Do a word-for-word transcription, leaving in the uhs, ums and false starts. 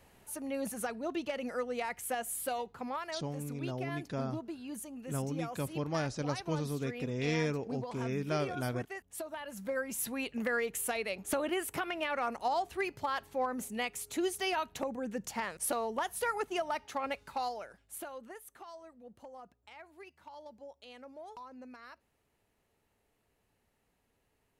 Some news is I will be getting early access, so come on out Son this weekend. La única, we will be using this la única forma de hacer las cosas o de creer o que es la, la verdad. So that is very sweet and very exciting. So it is coming out on all three platforms next Tuesday, October the tenth. So let's start with the electronic collar. So this collar will pull up every callable animal on the map.